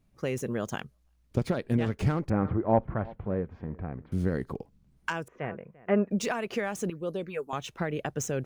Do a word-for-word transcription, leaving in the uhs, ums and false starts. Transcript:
plays in real time. That's right. And yeah. there's a countdown, so we all press play at the same time. It's very cool. Outstanding. And out of curiosity, will there be a watch party episode